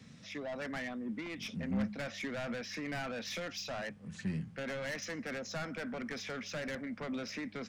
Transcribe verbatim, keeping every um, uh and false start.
ciudad de Miami Beach, en nuestra ciudad vecina de Surfside. Sí. Pero es interesante porque Surfside es un pueblecito